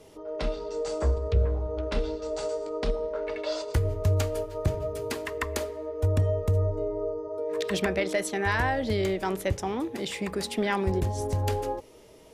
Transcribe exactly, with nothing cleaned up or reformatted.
Je m'appelle Tatiana, j'ai vingt-sept ans et je suis costumière modéliste.